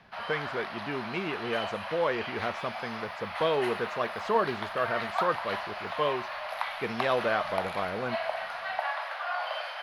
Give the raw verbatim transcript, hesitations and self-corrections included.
things that you do immediately as a boy if you have something that's a bow that's like a sword is you start having sword fights with your bows, getting yelled at by the violin.